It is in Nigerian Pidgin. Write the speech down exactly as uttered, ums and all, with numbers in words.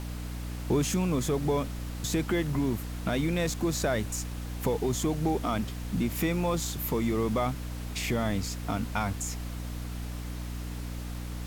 Osun-Osogbo Sacred Grove na UNESCO site for Osogbo and dey famous for Yoruba shrines and art.